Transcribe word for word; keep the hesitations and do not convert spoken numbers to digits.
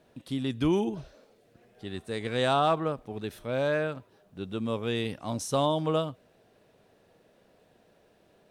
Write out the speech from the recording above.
qu'il est doux, qu'il est agréable pour des frères de demeurer ensemble.